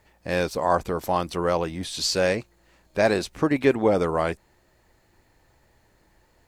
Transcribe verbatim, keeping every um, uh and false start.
as Arthur Fonzarelli used to say. That is pretty good weather, right?